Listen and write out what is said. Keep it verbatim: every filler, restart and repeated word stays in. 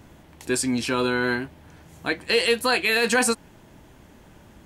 dissing each other. Like, it, it's like, it addresses